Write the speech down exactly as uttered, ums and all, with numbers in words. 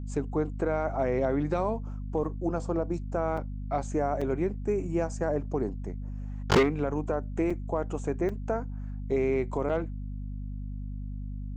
se encuentra eh, habilitado por una sola pista hacia el oriente y hacia el poniente. En la ruta T cuatrocientos setenta, eh, Corral